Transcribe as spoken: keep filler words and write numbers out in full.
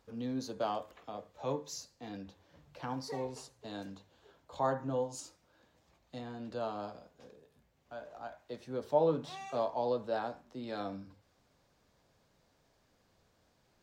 news about uh, popes and councils and cardinals. And uh, I, I, if you have followed uh, all of that, the um,